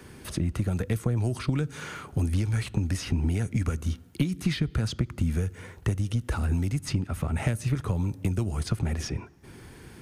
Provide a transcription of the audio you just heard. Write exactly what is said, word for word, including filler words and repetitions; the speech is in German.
Ethik an der F O M-Hochschule und wir möchten ein bisschen mehr über die ethische Perspektive der digitalen Medizin erfahren. Herzlich willkommen in The Voice of Medicine.